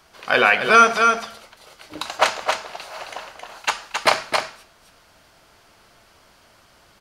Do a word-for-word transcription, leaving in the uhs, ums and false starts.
I like I that. Like that.